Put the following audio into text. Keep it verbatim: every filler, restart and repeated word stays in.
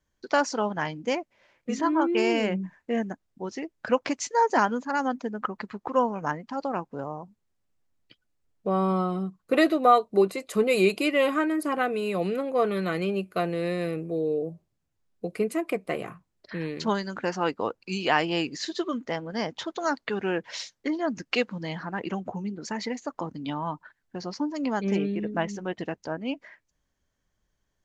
수다스러운 아이인데 이상하게 음, 얘 나- 뭐지? 그렇게 친하지 않은 사람한테는 그렇게 부끄러움을 많이 타더라고요. 와, 그래도 막 뭐지? 전혀 얘기를 하는 사람이 없는 거는 아니니까는 뭐, 뭐 괜찮겠다, 야. 음. 저희는 그래서 이거 이 아이의 수줍음 때문에 초등학교를 일 년 늦게 보내야 하나 이런 고민도 사실 했었거든요. 그래서 선생님한테 얘기를 음. 말씀을 드렸더니